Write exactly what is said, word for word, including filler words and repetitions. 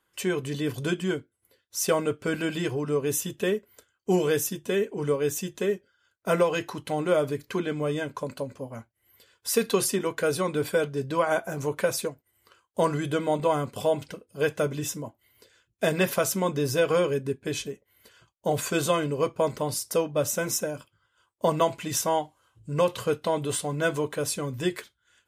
lecture du livre de Dieu. Si on ne peut le lire ou le réciter, ou réciter ou le réciter, alors écoutons-le avec tous les moyens contemporains. C'est aussi l'occasion de faire des doua invocations, en lui demandant un prompt rétablissement, un effacement des erreurs et des péchés, en faisant une repentance tawba sincère, en emplissant notre temps de son invocation dhikr,